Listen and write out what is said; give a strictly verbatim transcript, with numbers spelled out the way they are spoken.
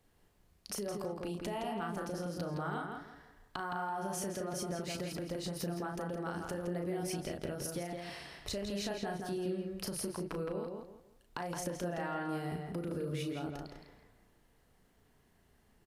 si to koupíte, máte to zase doma a zase to vlastně další ta zbytečnost, kterou máte doma a kterou nevynosíte. Prostě přemýšlet nad tím, co si kupuju a jestli to reálně budu využívat.